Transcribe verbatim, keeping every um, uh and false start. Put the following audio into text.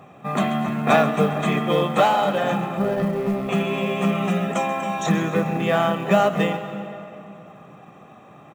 And the people bowed and prayed to the neon god they